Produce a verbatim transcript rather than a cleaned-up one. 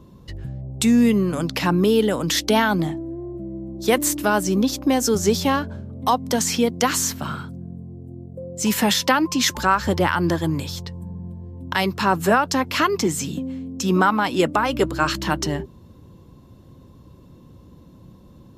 Dünen und Kamele und Sterne. Jetzt war sie nicht mehr so sicher, ob das hier das war. Sie verstand die Sprache der anderen nicht. Ein paar Wörter kannte sie, die Mama ihr beigebracht hatte.